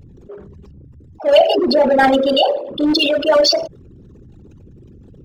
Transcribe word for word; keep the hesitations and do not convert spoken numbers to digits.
खोए की गुजिया बनाने के लिए किन चीजों की आवश्यकता